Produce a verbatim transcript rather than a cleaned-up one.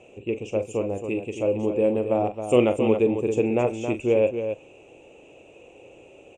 یک کشور سنتی، یک کشور مدرن و سنت و مدرنیته چه نقشی توی